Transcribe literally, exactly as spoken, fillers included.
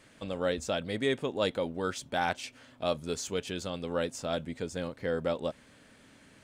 on the right side. Maybe I put like a worse batch of the switches on the right side because they don't care about left.